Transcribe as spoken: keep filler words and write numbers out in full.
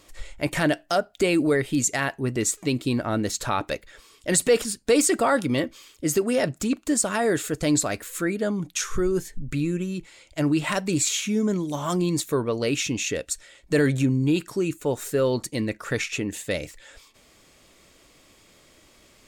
and kind of update where he's at with his thinking on this topic. And his basic argument is that we have deep desires for things like freedom, truth, beauty, and we have these human longings for relationships that are uniquely fulfilled in the Christian faith.